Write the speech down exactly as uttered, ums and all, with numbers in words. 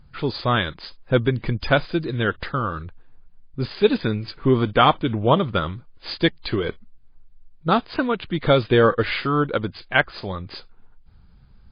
science have been contested in their turn, the citizens who have adopted one of them stick to it, not so much because they are assured of its excellence,